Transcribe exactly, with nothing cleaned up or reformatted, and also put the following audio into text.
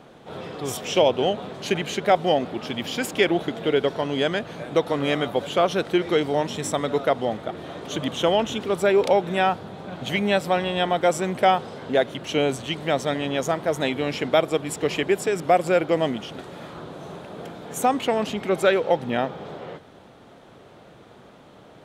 Tu z przodu, czyli przy kabłonku, czyli wszystkie ruchy, które dokonujemy, dokonujemy w obszarze tylko i wyłącznie samego kabłonka. Czyli przełącznik rodzaju ognia, dźwignia zwalniania magazynka, jak i przez dźwignia zwalniania zamka znajdują się bardzo blisko siebie, co jest bardzo ergonomiczne. Sam przełącznik rodzaju ognia